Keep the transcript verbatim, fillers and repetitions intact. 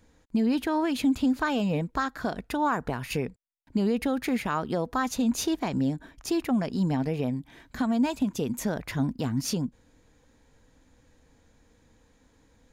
纽约州卫生厅发言人巴克周二表示，纽约州至少有八千七百名接种了疫苗的人 COVID 十九 检测呈阳性。